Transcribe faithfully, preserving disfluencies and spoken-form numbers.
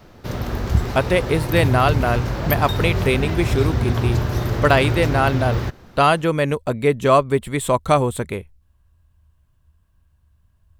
ਅਤੇ ਇਸ ਦੇ ਨਾਲ ਨਾਲ ਮੈਂ ਆਪਣੀ ਟ੍ਰੇਨਿੰਗ ਵੀ ਸ਼ੁਰੂ ਕੀਤੀ ਪੜ੍ਹਾਈ ਦੇ ਨਾਲ ਨਾਲ ਤਾਂ ਜੋ ਮੈਨੂੰ ਅੱਗੇ ਜੌਬ ਵਿੱਚ ਵੀ ਸੌਖਾ ਹੋ ਸਕੇ।